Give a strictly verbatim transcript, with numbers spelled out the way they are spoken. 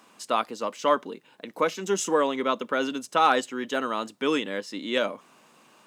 Stock is up sharply, and questions are swirling about the president's ties to Regeneron's billionaire C E O.